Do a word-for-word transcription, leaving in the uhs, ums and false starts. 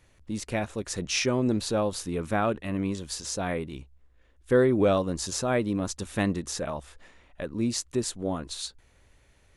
These Catholics had shown themselves the avowed enemies of society. Very well, then society must defend itself, at least this once.